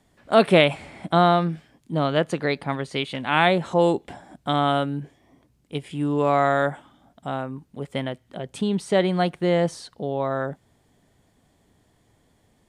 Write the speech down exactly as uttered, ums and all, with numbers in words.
Okay. Um, no, that's a great conversation. I hope um, if you are um, within a, a team setting like this, or